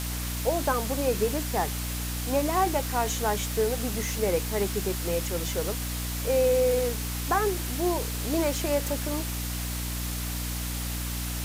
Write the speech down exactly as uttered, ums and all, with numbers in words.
oradan buraya gelirken nelerle karşılaştığını bir düşünerek hareket etmeye çalışalım. Ee, ben bu yine şeye takılmış